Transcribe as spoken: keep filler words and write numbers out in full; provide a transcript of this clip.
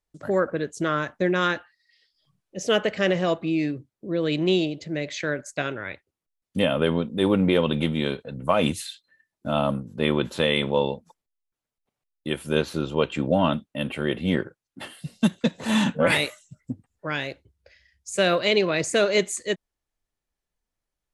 support, but it's not, they're not, it's not the kind of help you really need to make sure it's done right. Yeah, they would, they wouldn't be able to give you advice. Um, they would say, well, if this is what you want, enter it here. Right. Right. So anyway, so it's, it's,